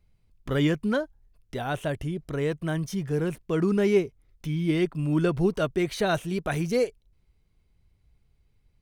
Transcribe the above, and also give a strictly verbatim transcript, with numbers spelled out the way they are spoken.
प्रयत्न? त्यासाठी प्रयत्नांची गरज पडू नये, ती एक मूलभूत अपेक्षा असली पाहिजे.